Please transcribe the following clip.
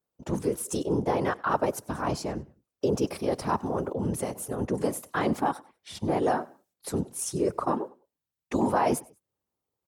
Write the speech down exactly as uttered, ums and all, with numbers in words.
Du willst die in deine Arbeitsbereiche integriert haben und umsetzen. Und du willst einfach schneller zum Ziel kommen. Du weißt,